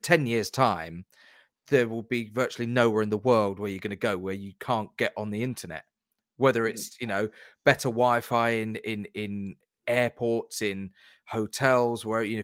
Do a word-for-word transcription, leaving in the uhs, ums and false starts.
ten years time, there will be virtually nowhere in the world where you're going to go where you can't get on the internet, whether it's, you know, better Wi-Fi in, in, in airports, in hotels, where, you know,